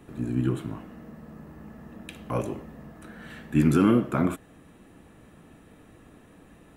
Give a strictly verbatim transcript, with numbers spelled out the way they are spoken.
diese Videos mache. Also, in diesem Sinne, danke.